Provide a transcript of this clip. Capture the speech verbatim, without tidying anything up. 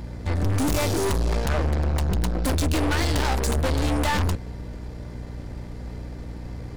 Don't you give my love to Belinda?